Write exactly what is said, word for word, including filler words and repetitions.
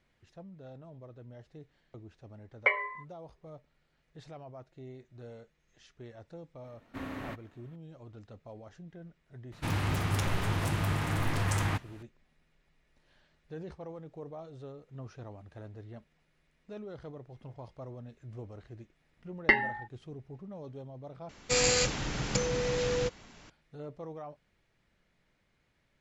شتم د نومبر د میاشتې وګشتمه نیټه ده. دا وخت په اسلام آباد کې د شپې اته په کابل کې ونیوي او دلته په واشنگټن ډي سي د دې خبرونه کوربه ز نوشر روان کلندر یم. د لوی خبر پښتونخوا خبرونه دوه برخې دي. لومړی برخه کې سور پورټونه او دویمه برخه د پروګرام